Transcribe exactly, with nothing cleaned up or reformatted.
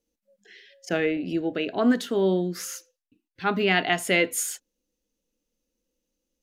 So you will be on the tools, pumping out assets,